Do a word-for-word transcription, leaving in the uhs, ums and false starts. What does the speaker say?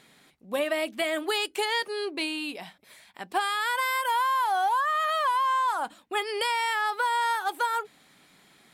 Way back then we couldn't be apart at all. We never thought